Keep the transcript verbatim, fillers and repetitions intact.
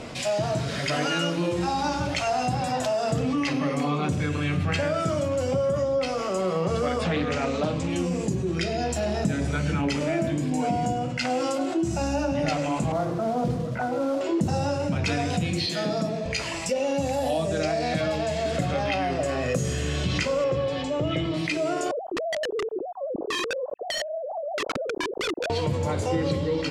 Everybody available? In front of all our family and friends. I just want to tell you that I love you. There's nothing I wouldn't do for you. You got my heart, my dedication, all that I am is because of you. You. My spiritual growth